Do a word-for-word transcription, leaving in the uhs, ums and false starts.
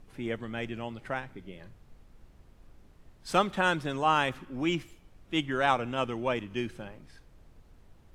if he ever made it on the track again. Sometimes in life, we figure out another way to do things.